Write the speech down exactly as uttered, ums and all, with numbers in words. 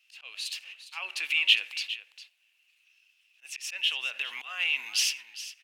host out of Egypt. It's essential that their minds